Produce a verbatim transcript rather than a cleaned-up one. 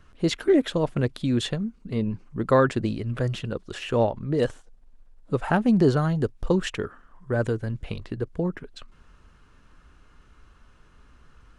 His critics often accuse him, in regard to the invention of the Shaw myth, of having designed a poster rather than painted a portrait.